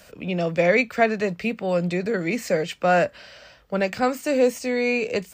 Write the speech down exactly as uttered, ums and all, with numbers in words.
you know, very credited people and do their research. But when it comes to history, it's